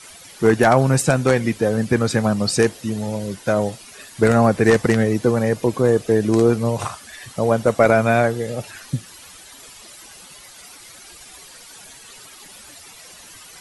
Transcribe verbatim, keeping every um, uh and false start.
Pero ya uno estando en literalmente, no sé, mano, séptimo, octavo, ver una materia de primerito con ese poco de peludos, no, no aguanta para nada, weón.